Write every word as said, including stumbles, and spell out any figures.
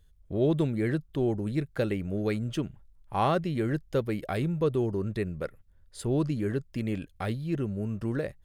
ஓதும் எழுத்தோடு உயிர்க்கலை மூவைஞ்சும் ஆதி எழுத்தவை ஐம்பதோ டொன்றென்பர் சோதி எழுத்தினில் ஐயிரு மூன்றுள.